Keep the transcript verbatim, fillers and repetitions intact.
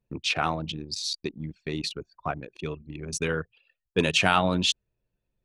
and challenges that you faced with Climate Field View? Has there been a challenge